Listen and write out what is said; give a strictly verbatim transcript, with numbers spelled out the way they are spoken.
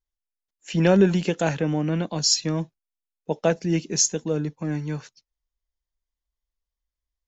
فینال لیگ قهرمانان آسیا با قتل یک استقلالی پایان یافت.